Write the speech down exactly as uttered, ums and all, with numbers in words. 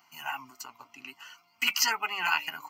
राम्रो छ कतिले पिक्चर पनि राखेर